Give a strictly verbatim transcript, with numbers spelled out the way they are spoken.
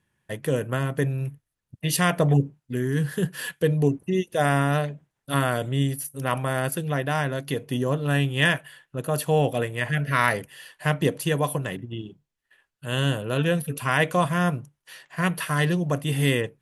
ไอ้เกิดมาเป็นนิชาตบุตรหรือเป็นบุตรที่จะอ่ามีนำมาซึ่งรายได้แล้วเกียรติยศอะไรอย่างเงี้ยแล้วก็โชคอะไรเงี้ยห้ามทายห้ามเปรียบเทียบว่าคนไหนดีเออแล้วเรื่องสุดท้ายก็ห้ามห้ามทายเรื่องอุบัติเหตุ